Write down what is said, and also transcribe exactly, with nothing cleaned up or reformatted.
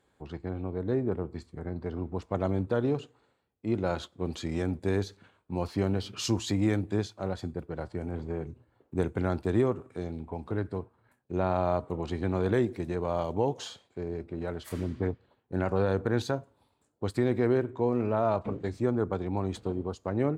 proposiciones no de ley de los diferentes grupos parlamentarios y las consiguientes mociones subsiguientes a las interpelaciones del, del pleno anterior, en concreto la proposición no de ley que lleva Vox, eh, que ya les comenté en la rueda de prensa, pues tiene que ver con la protección del patrimonio histórico español